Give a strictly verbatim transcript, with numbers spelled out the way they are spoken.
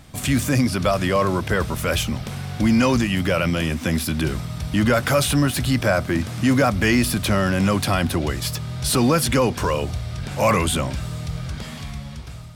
A few things about the auto repair professional. We know that you've got a million things to do. You got customers to keep happy, you got bays to turn, and no time to waste. So let's go, Pro. AutoZone.